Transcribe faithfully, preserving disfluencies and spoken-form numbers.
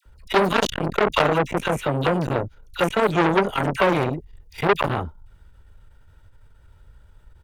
तेव्हा शंकर-पार्वतीचा संबंध कसा जुळवून आणता येईल हे पहा.